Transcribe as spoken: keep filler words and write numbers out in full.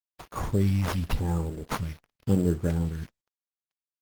crazy town. It's like underground or